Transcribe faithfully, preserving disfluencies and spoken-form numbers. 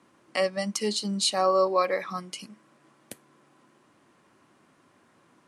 Advantage in shallow water hunting.